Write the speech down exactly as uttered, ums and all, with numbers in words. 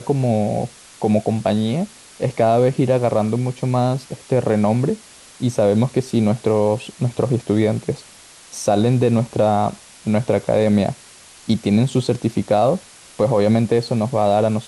como, como compañía es cada vez ir agarrando mucho más este renombre y sabemos que si nuestros, nuestros estudiantes salen de nuestra, nuestra academia y tienen su certificado, pues obviamente eso nos va a dar a nosotros